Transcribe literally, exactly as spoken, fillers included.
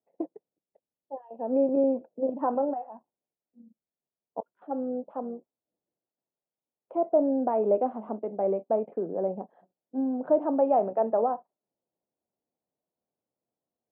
ใช่ค่ะ มี มี มีทำบ้างไหมคะ? อืม อ๋อ ทำ ทำ แค่เป็นใบเล็กอะค่ะ ทำเป็นใบเล็ก ใบถือ อะไรเงี้ย อืม เคยทำใบใหญ่เหมือนกัน แต่ว่า